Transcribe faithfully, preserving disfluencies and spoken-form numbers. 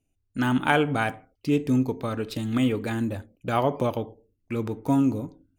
Nam Albert tye tung kupoto ceng me Uganda dok opoko lobo Congo